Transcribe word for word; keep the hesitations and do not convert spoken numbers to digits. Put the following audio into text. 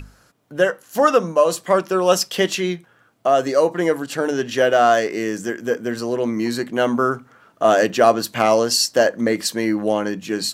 they're for the most part they're less kitschy. Uh, the opening of Return of the Jedi is there, there's a little music number uh, at Jabba's palace that makes me want to just